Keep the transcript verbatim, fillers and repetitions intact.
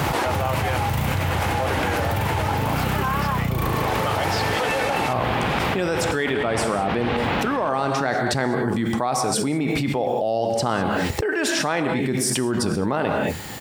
Oh, you know, that's great advice, Robin. Through our on-track retirement review process, we meet people all the time. They're just trying to be good stewards of their money.